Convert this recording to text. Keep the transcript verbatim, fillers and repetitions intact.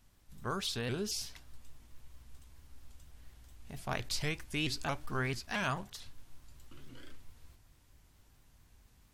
versus if I take these upgrades out,